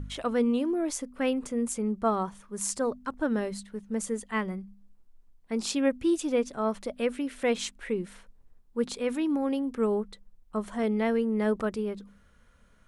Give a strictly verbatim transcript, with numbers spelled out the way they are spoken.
of a numerous acquaintance in Bath was still uppermost with Missus Allen, and she repeated it after every fresh proof, which every morning brought, of her knowing nobody at all.